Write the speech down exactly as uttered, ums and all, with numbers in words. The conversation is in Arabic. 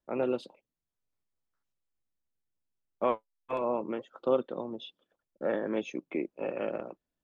انا اللي اسال. اه اه آه، ماشي اخترت اه ماشي. آه ماشي اوكي. آه